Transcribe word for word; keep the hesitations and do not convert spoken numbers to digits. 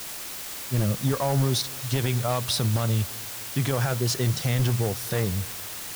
You know, you're almost giving up some money to go have this intangible thing